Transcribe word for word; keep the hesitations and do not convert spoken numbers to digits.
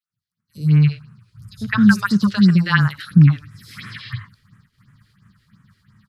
ככה ממש רוצה שנדע עלייך, כן.